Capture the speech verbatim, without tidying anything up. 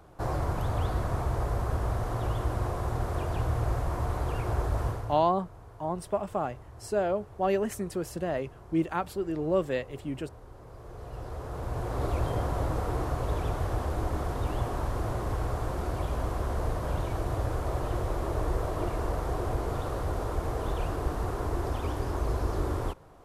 are on Spotify. So, while you're listening to us today, we'd absolutely love it if you just